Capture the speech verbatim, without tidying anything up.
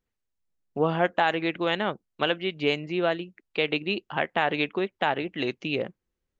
वो हर टारगेट को है ना, मतलब ये जेनजी वाली कैटेगरी हर टारगेट को एक टारगेट लेती है।